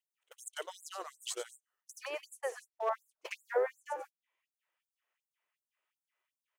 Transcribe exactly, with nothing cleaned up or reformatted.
Maybe this is for terrorism.